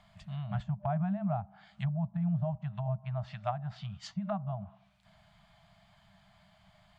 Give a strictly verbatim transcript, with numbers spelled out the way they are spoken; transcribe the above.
Hum. Mas seu pai vai lembrar. Eu botei uns outdoor aqui na cidade assim, cidadão.